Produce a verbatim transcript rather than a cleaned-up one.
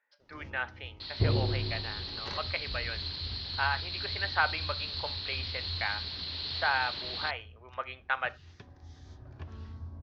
do nothing kasi okay ka na, no? Magkaiba yun. Ah, hindi ko sinasabing maging complacent ka sa buhay o maging tamad